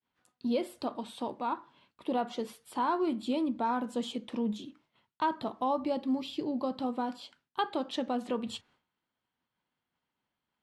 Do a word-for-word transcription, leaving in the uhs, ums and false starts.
Jest to osoba, która przez cały dzień bardzo się trudzi. A to obiad musi ugotować, a to trzeba zrobić.